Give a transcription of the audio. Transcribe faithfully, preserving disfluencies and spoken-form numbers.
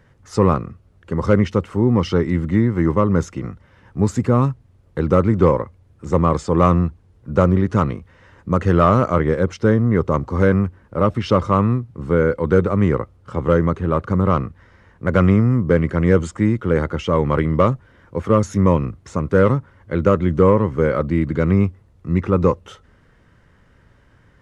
סולן. כמו כן השתתפו משה איבגי ויובל מסקין. מוסיקה, אלדד לידור. זמר סולן, דני ליטני. מקהלה, אריה אפשטיין, יותם כהן, רפי שחם ועודד אמיר, חברי מקהלת קמרן. נגנים, בני קנייבסקי, כלי הקשה ומרימבה, עופרה סימון, פסנתר, אלדד לידור ועדי דגני, מקלדות.